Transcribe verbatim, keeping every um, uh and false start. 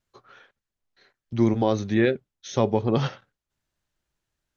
durmaz diye sabahına.